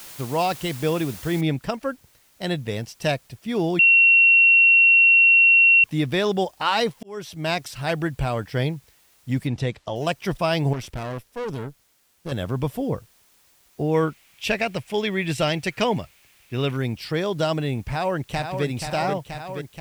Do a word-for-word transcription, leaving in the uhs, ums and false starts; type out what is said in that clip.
The raw capability with premium comfort and advanced tech to fuel the available iForce Max hybrid powertrain. You can take electrifying horsepower further than ever before. Or check out the fully redesigned Tacoma, delivering trail-dominating power and captivating power and style. Power and